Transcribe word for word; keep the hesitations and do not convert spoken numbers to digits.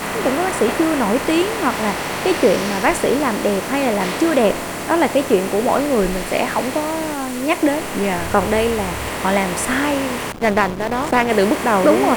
Những cái bác sĩ chưa nổi tiếng, hoặc là cái chuyện mà bác sĩ làm đẹp hay là làm chưa đẹp, đó là cái chuyện của mỗi người, mình sẽ không có nhắc đến. Yeah. Còn đây là họ làm sai rành rành đó đó, sai ngay từ bước đầu. Đúng rồi.